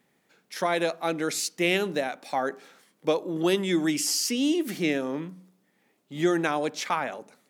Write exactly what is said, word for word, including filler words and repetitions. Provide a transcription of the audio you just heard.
try to understand that part. But when you receive him, you're now a child.